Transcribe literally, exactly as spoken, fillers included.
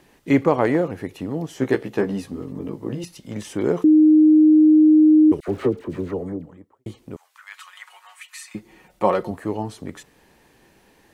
Et par ailleurs, effectivement, ce capitalisme monopoliste, il se heurte au fait que désormais, bon, les prix ne vont plus être librement fixés par la concurrence, mais que